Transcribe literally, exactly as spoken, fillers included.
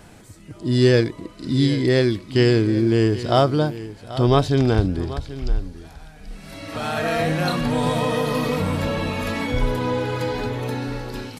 Y el, y el que les habla, Tomás Hernández. Para el amor.